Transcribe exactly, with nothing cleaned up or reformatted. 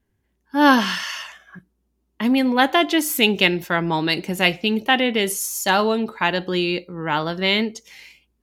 Ah, I mean, let that just sink in for a moment, because I think that it is so incredibly relevant